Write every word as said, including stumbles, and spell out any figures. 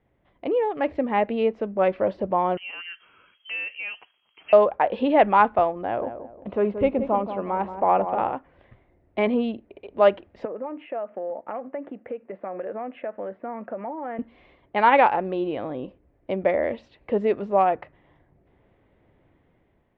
And, you know, it makes him happy. It's a way for us to bond. So, I, he had my phone, though. And so he's picking songs from my Spotify. And he, like, so it was on shuffle. I don't think he picked this song, but it was on shuffle. The song come on. And I got immediately embarrassed. Because it was like,